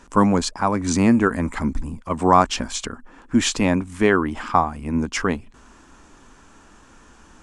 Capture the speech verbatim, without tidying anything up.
firm was Alexander and Company of Rochester, who stand very high in the trade.